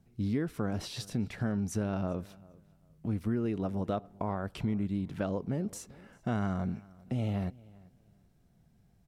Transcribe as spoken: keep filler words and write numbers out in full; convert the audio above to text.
year for us just in terms of we've really leveled up our community development, um, and